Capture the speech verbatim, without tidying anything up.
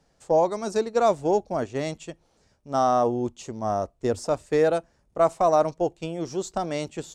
folga, mas ele gravou com a gente na última terça-feira para falar um pouquinho justamente